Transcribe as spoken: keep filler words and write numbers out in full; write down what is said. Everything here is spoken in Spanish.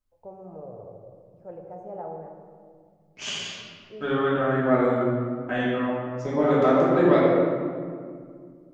como, híjole, casi a la una. Pero Y bueno, igual, ahí no se guardó tanto, pero igual.